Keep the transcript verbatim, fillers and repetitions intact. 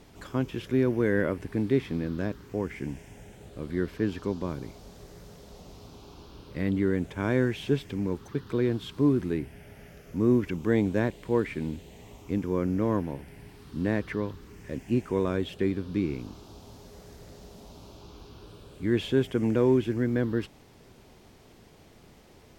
consciously aware of the condition in that portion of your physical body. And your entire system will quickly and smoothly move to bring that portion into a normal, natural, and equalized state of being. Your system knows and remembers